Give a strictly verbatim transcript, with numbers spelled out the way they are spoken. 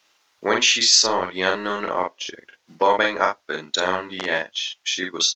When she saw the unknown object bobbing up and down the edge, she was